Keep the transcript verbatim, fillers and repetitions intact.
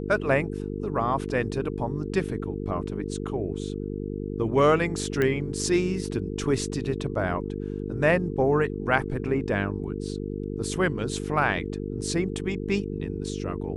At length the raft entered upon the difficult part of its course. The whirling stream seized and twisted it about, and then bore it rapidly downwards. The swimmers flagged and seemed to be beaten in the struggle.